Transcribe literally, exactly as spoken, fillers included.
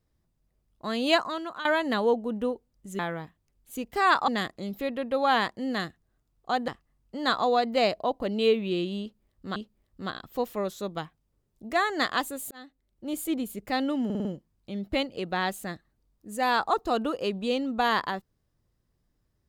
Ɔnyɛ ɔno ara na wogu do dzi ara. Sika a ɔda na mfe dodow a na ɔda na ɔwɔ dɛ ɔkɔ n'awieyi ma ma foforo so ba. Ghana asesa ne cedi sika no mu mpɛn ebiasa. Dza ɔtɔ do ebien baa